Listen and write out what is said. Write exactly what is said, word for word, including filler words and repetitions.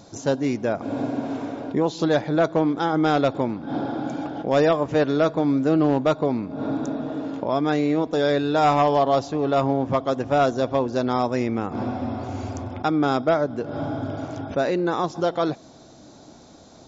سديدا يصلح لكم أعمالكم ويغفر لكم ذنوبكم ومن يطع الله ورسوله فقد فاز فوزا عظيما. أما بعد، فإن أصدق الحديث